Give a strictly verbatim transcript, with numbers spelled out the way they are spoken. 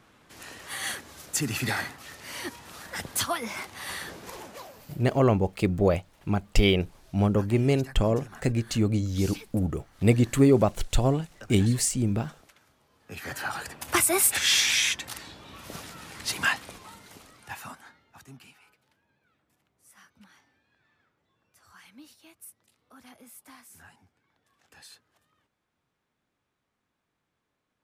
Zieh dich wieder an. Toll. Ne olombo kibwe matin mondo gimin tol ka gitiyo gi yier udo. Ne gitweyo bath tol e yiw simba. Ich werd verrückt. Was ist? Psst. Sieh mal. Da vorne, auf dem Gehweg. Sag mal, träume ich jetzt? Oder ist das... Nein, das...